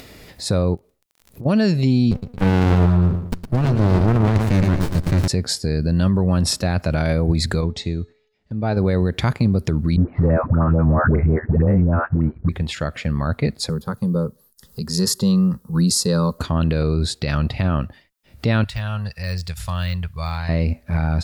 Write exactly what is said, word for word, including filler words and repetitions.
So one of the one of the one of my favorite statistics, the the number one stat that I always go to. And by the way, we're talking about the resale condo market here today, not the reconstruction market. So we're talking about existing resale condos downtown. Downtown as defined by uh,